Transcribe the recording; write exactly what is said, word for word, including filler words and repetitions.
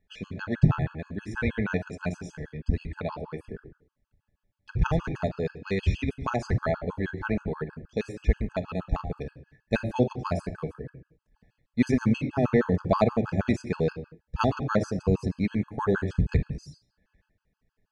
should not time and resynchronize as necessary until you cut all the way through. To pound cut it, lay a sheet of plastic wrap over your cutting board and place the chicken cutlet on top of it, then fold the plastic over it. Using a meat pounder or the bottom of a heavy skillet, pound and press until it's an even quarter inch in thickness.